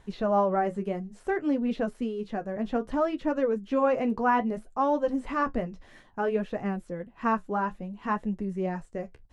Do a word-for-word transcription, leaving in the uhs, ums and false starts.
We shall all rise again. Certainly we shall see each other, and shall tell each other with joy and gladness all that has happened," Alyosha answered, half laughing, half enthusiastic.